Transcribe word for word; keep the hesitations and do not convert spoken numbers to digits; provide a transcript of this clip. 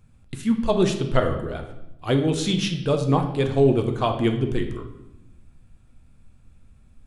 If you publish the paragraph, I will see she does not get hold of a copy of the paper.